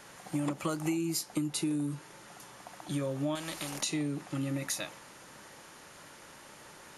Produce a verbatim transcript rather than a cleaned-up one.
You want to plug these into your one and two on your mixer.